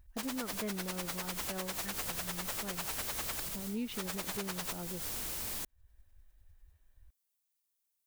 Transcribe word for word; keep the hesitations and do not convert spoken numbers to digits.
I did not then know why Belle acted in this way, but I knew she was not doing as I wished.